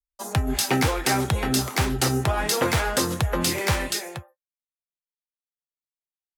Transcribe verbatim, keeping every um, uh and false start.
Только в них утопаю я.